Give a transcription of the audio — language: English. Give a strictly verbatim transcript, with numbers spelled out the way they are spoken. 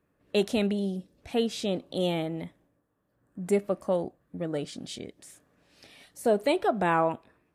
it can be patient in difficult relationships. So think about